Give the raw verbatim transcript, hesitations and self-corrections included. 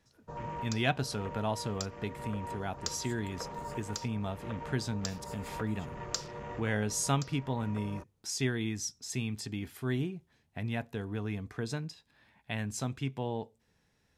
in the episode, but also a big theme throughout the series, is the theme of imprisonment and freedom. Whereas some people in the series seem to be free, and yet they're really imprisoned. And some people